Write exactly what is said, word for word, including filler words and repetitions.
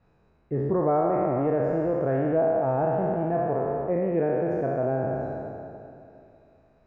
Es probable que hubiera sido traída a Argentina por emigrantes catalanes.